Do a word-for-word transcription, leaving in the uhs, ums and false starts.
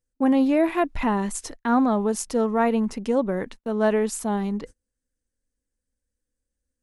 When a year had passed, Alma was still writing to Gilbert the letters signed